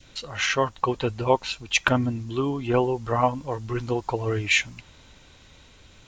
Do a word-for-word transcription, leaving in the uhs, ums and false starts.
are short-coated dogs which come in blue, yellow, brown or brindle coloration.